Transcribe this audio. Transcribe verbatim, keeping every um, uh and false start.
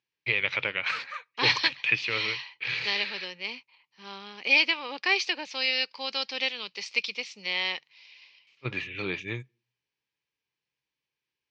綺麗な方が多かったりします。なるほどね。ああ、えー、でも若い人がそういう行動を取れるのって素敵ですね。そうですねそうですね。